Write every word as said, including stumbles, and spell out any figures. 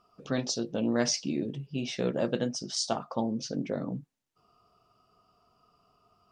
The prince has been rescued. He showed evidence of Stockholm Syndrome.